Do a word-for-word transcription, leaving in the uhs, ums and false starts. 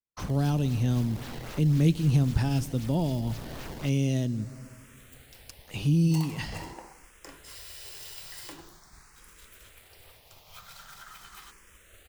crowding him and making him pass the ball. And he